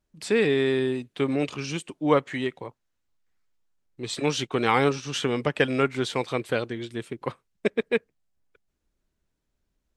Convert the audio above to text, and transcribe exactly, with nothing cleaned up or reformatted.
Tu sais, et il te montre juste où appuyer, quoi. Mais sinon, j'y connais rien du tout. Je sais même pas quelle note je suis en train de faire dès que je l'ai fait, quoi.